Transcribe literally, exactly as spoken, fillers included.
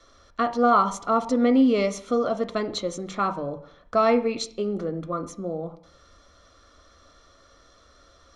At last, after many years full of adventures and travel, Guy reached England once more.